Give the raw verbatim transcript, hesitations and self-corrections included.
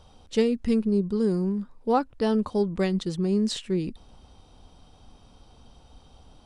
J. Pinkney Bloom walked down Cold Branch's main street.